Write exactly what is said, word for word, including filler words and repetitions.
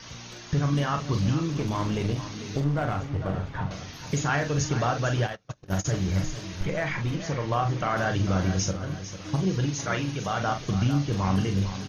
फिर हमने आपको दीन के मामले में उम्दा रास्ते पर रखा। इस आयत और इसके बाद वाली आयत का खुलासा ये है कि ए हबीब सल्लल्लाहु तआला अलैहि वसल्लम, हमने बनी इसराइल के बाद आपको दीन के मामले में